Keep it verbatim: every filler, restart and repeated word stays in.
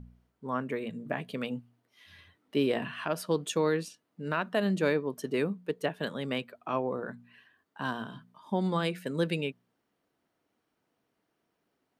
laundry and vacuuming. The uh, household chores, not that enjoyable to do, but definitely make our uh, home life and living